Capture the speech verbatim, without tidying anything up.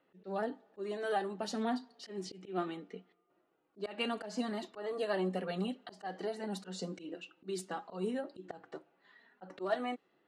virtual, pudiendo dar un paso más sensitivamente, ya que en ocasiones pueden llegar a intervenir hasta tres de nuestros sentidos: vista, oído y tacto. Actualmente